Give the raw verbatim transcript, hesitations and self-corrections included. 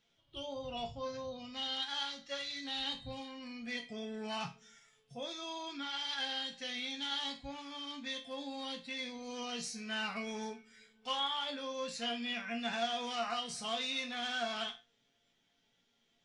خذوا ما آتيناكم بقوة خذوا ما آتيناكم بقوة واسمعوا قالوا سمعنا وعصينا